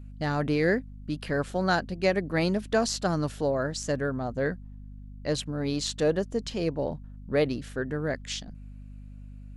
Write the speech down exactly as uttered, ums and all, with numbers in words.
"Now, dear, be careful not to get a grain of dust on the floor," said her mother, as Marie stood at the table ready for direction.